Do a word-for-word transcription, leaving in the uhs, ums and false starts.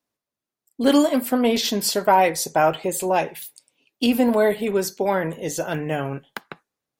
Little information survives about his life; even where he was born is unknown.